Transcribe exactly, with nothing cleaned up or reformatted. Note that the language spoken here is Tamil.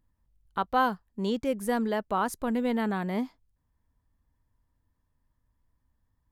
அப்பா, நீட் எக்ஸாம்ல பாஸ் பண்ணுவேனா நானு?